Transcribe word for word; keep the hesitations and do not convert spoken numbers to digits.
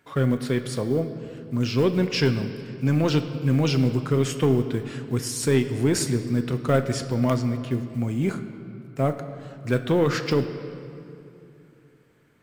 Слухаємо цей псалом, ми жодним чином не, може, не можемо використовувати ось цей вислів «не торкайтесь помазаників моїх», так, для того, щоб